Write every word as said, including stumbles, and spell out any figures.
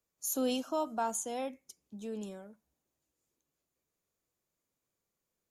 Su hijo Bassett junior